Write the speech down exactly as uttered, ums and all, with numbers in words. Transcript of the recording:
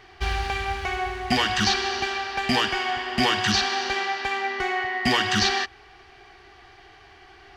Like it's, like, like it's, like it's.